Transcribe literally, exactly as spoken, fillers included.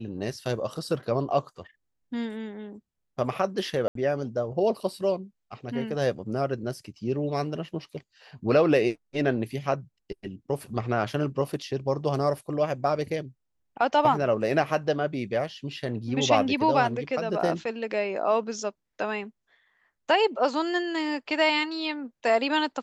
للناس، فهيبقى خسر كمان اكتر. امم فمحدش هيبقى بيعمل ده وهو الخسران. احنا كده امم كده هيبقى بنعرض ناس كتير وما عندناش مشكلة. ولو لقينا ان في حد البروفيت، ما احنا عشان البروفيت شير برضه هنعرف كل واحد باع بكام. اه طبعا. فاحنا لو لقينا حد ما بيبيعش مش هنجيبه مش بعد هنجيبه كده، بعد وهنجيب كده حد بقى تاني. في اللي جاي، اه بالظبط، تمام. طيب اظن ان كده يعني تقريبا